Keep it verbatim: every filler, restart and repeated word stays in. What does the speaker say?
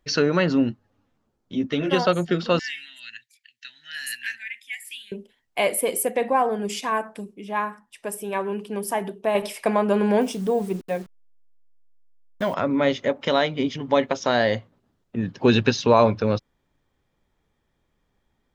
sou eu mais um. E tem um dia só que eu Nossa, fico sozinho na hora. Então não é, né? agora que assim. Você pegou aluno chato já? Tipo assim, aluno que não sai do pé, que fica mandando um monte de dúvida? Não, ah, mas é porque lá a gente não pode passar é, coisa pessoal, então